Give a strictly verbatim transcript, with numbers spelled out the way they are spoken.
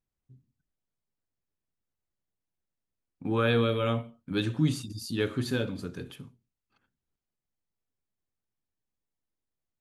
Ouais, ouais, voilà. Bah, du coup, il, s'est- il a cru ça dans sa tête, tu vois.